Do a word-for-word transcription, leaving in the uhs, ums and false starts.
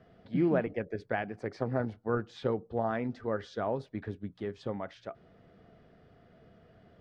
you let it get this bad. It's like sometimes we're so blind to ourselves because we give so much to